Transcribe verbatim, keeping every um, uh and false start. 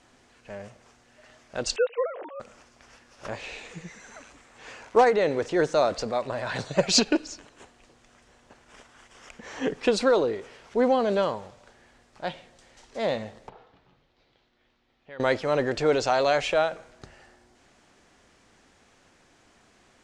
Okay, that's write in with your thoughts about my eyelashes. Because really, we want to know. I, eh. Here, Mike, you want a gratuitous eyelash shot?